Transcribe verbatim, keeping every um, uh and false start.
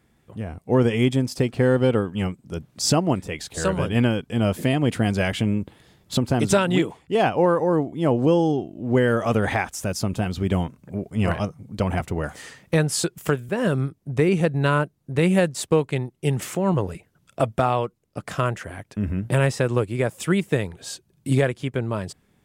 Yeah, or the agents take care of it, or you know, the someone takes care someone. of it in a in a family transaction. Sometimes it's on we, you. Yeah, or or you know, we'll wear other hats that sometimes we don't you know right. don't have to wear. And so for them, they had not they had spoken informally about a contract, mm-hmm. and I said, look, you got three things you got to keep in mind.